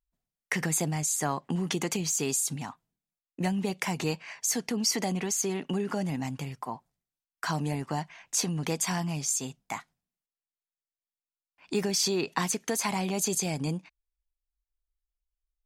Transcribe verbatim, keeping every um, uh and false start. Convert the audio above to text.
그것에 맞서 무기도 될 수 있으며 명백하게 소통수단으로 쓰일 물건을 만들고 검열과 침묵에 저항할 수 있다. 이것이 아직도 잘 알려지지 않은